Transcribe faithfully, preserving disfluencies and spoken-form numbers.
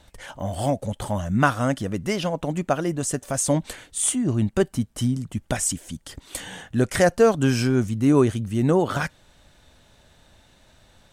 en rencontrant un marin qui avait déjà entendu parler de cette façon sur une petite île du Pacifique. Le créateur de jeux vidéo Eric Viennot raconte